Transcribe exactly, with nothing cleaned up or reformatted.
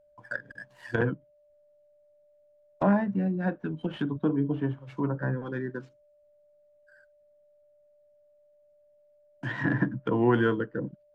حاجة يعني، فاهم؟ اه عادي، اي حد بيخش الدكتور بيخش يشرحه لك عادي ولا يجي. طب قول يلا كمل.